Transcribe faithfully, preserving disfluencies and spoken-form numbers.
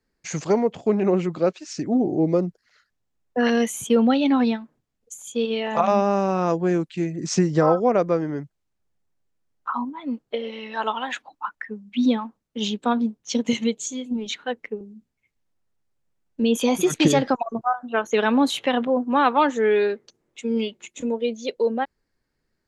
Je suis vraiment trop nul en géographie. C'est où, Oman? Euh, c'est au Moyen-Orient. C'est euh, Ah, ouais, ok. C'est, il y a un roi là-bas, mais même. à Oman. Euh, alors là, je crois que oui, hein. J'ai pas envie de dire des bêtises, mais je crois que oui. Mais c'est assez Ok. spécial comme endroit. Genre, c'est vraiment super beau. Moi, avant, je, tu, me- tu, tu m'aurais dit Oman.